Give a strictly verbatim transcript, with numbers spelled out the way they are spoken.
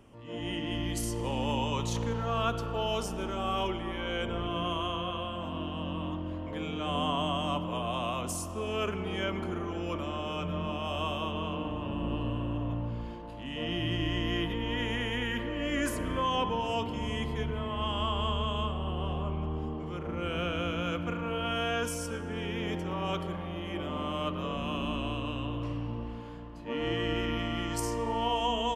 Тысячкrat поздравлена, глава с тернием кронана, ки из глубоких ран в репресвита кринада.